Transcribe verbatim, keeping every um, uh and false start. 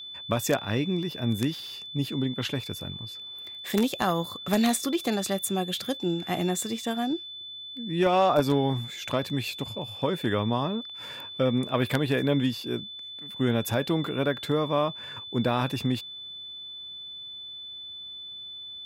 Was ja eigentlich an sich nicht unbedingt was Schlechtes sein muss. Finde ich auch. Wann hast du dich denn das letzte Mal gestritten? Erinnerst du dich daran? Ja, also ich streite mich doch auch häufiger mal. Ähm, aber ich kann mich erinnern, wie ich äh, früher in der Zeitung Redakteur war. Und da hatte ich mich